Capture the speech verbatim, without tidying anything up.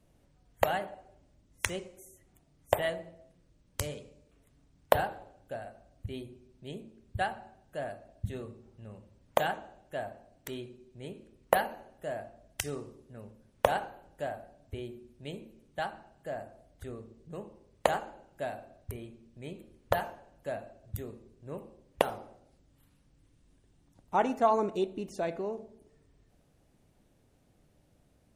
five, six, seven, eight. Takabimi, takajunu, takabimi, takajunu, takabimi, takajunu, takabimi, takajunu. Adi Talam eight beat cycle.